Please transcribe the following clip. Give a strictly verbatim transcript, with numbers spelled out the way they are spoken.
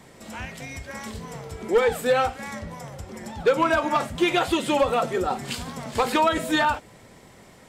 Ouais, c'est ça. De mon avis, parce qu'il y a ce soir là. Parce que ouais, c'est ça.